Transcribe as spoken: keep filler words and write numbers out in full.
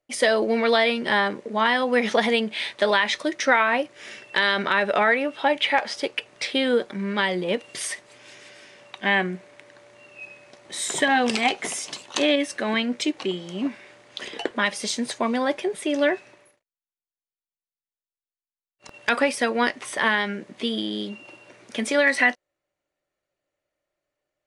So when we're letting, um, while we're letting the lash glue dry, um, I've already applied chapstick to my lips. Um, so next is going to be my Physicians Formula Concealer. Okay, so once um, the concealer has had